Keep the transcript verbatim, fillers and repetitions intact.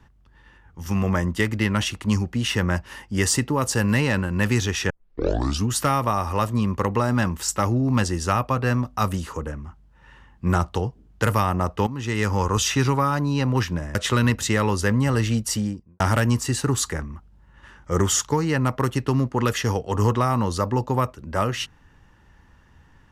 V momentě, kdy naši knihu píšeme, je situace nejen nevyřešená, zůstává hlavním problémem vztahů mezi Západem a Východem. NATO trvá na tom, že jeho rozšiřování je možné a členy přijalo země ležící na hranici s Ruskem. Rusko je naproti tomu podle všeho odhodláno zablokovat další